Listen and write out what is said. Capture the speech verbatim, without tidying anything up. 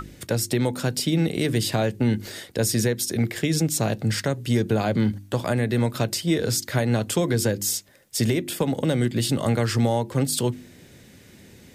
dass Demokratien ewig halten, dass sie selbst in Krisenzeiten stabil bleiben. Doch eine Demokratie ist kein Naturgesetz. Sie lebt vom unermüdlichen Engagement konstruktiv